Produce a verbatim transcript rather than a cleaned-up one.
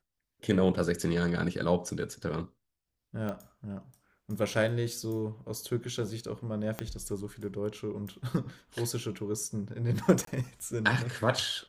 Kinder unter sechzehn Jahren gar nicht erlaubt sind, et cetera. Ja, ja. Und wahrscheinlich so aus türkischer Sicht auch immer nervig, dass da so viele deutsche und russische Touristen in den Hotels sind. Ach Ne? Quatsch,